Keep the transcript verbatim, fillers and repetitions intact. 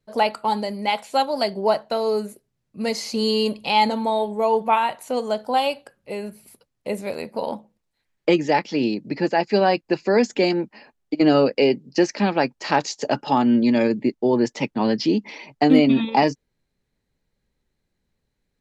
like on the next level, like what those machine animal robots will look like is is really cool. Exactly, because I feel like the first game, you know, it just kind of like touched upon, you know, the, all this technology. And then Hmm. as